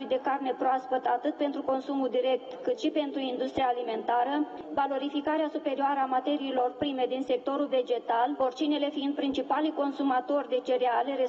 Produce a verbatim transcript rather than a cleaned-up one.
de carne proaspătă atât pentru consumul direct cât și pentru industria alimentară, valorificarea superioară a materiilor prime din sectorul vegetal, porcinele fiind principalii consumatori de cereale,